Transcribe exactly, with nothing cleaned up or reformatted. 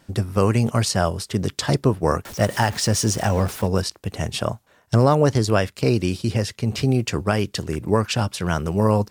devoting ourselves to the type of work that accesses our fullest potential. And along with his wife, Katie, he has continued to write, to lead workshops around the world,